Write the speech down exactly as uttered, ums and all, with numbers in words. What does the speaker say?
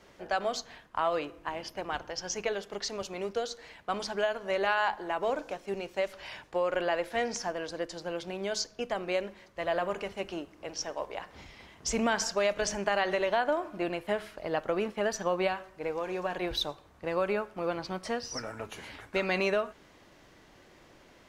Presentamos a hoy, a este martes. Así que en los próximos minutos vamos a hablar de la labor que hace UNICEF por la defensa de los derechos de los niños y también de la labor que hace aquí, en Segovia. Sin más, voy a presentar al delegado de UNICEF en la provincia de Segovia, Gregorio Barriuso. Gregorio, muy buenas noches. Buenas noches. Encantado. Bienvenido.